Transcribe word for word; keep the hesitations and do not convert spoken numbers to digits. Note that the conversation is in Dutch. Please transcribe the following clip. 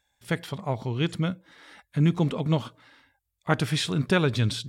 effect van algoritme. En nu komt ook nog artificial intelligence